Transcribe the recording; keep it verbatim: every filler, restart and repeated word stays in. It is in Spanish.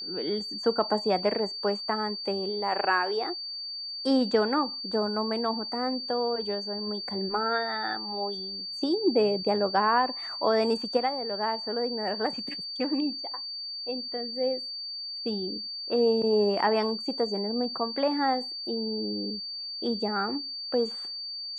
su capacidad de respuesta ante la rabia. Y yo no, yo no me enojo tanto, yo soy muy calmada, muy, sí, de dialogar, o de ni siquiera dialogar, solo de ignorar la situación y ya. Entonces, sí, eh, habían situaciones muy complejas y, y ya, pues